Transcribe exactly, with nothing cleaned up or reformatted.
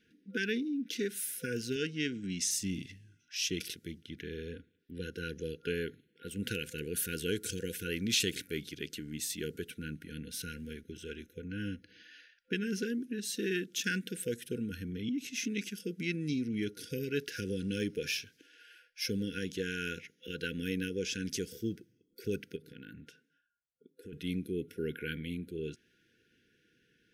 برای اینکه فضای ویسی شکل بگیره و در واقع از اون طرف در واقع فضای کارآفرینی شکل بگیره که ویسی ها بتونن بیان و سرمایه گذاری کنن، به نظر میرسه چند تا فاکتور مهمه. یکیش اینه که خب یه نیروی کار توانایی باشه. شما اگر آدمایی نباشن که خوب کد بکنند، کدینگ و پروگرامینگ و